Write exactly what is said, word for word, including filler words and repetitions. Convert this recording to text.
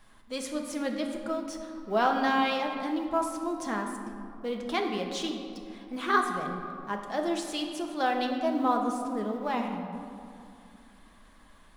This would seem a difficult, well-nigh an impossible task, but it can be achieved, and has been, at other seats of learning than modest little Wareham.